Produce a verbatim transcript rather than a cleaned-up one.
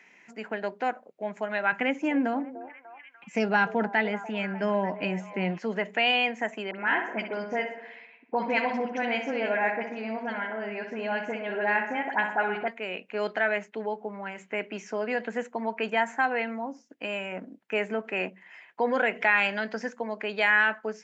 dijo el doctor, conforme va creciendo, se va fortaleciendo este, en sus defensas y demás. Entonces, confiamos mucho en eso y de verdad que sí vimos la mano de Dios y yo, ay Señor, gracias, hasta ahorita que, que otra vez tuvo como este episodio. Entonces, como que ya sabemos eh, qué es lo que, cómo recae, ¿no? Entonces, como que ya, pues,